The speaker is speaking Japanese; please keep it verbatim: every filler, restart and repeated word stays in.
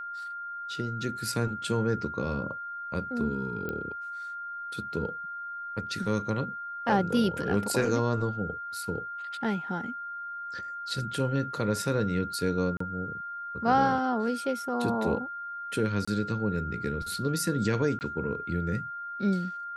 新宿三丁目とか、あと、うん。ちょっと、あっち側かな。ああ、ディープの、四谷なところね。側の方、そう。はいはい。三丁目からさらに四谷側の方、だから、わあ、美味しちょっと、そちょい外れた方にあるんだけど、その店のやばいところ言うね。う。うん。